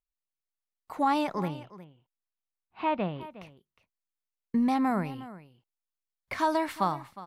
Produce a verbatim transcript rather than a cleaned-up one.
quietly, headache, memory, colorful.